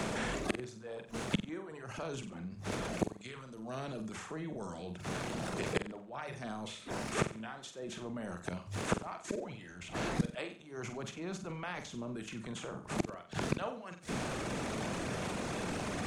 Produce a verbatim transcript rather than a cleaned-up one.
is that you and your husband were given the run of the free world in the White House of the United States of America for not four years, but eight years, which is the maximum that you can serve. Right. No one...